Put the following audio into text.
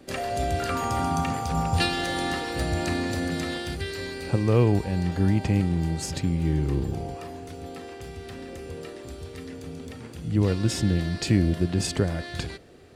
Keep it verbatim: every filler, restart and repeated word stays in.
Hello and greetings to you. You are listening to the Distract